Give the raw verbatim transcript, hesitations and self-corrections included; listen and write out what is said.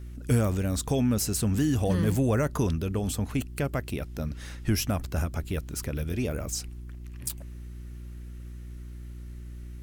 överenskommelse som vi har mm. med våra kunder, de som skickar paketen, hur snabbt det här paketet ska levereras.